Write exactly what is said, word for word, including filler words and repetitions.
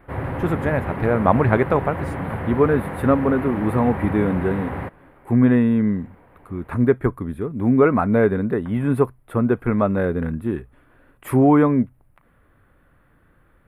추석 전에 사퇴를 마무리하겠다고 밝혔습니다. 이번에 지난번에도 우상호 비대위원장이 국민의힘 그 당대표급이죠. 누군가를 만나야 되는데 이준석 전 대표를 만나야 되는지 주호영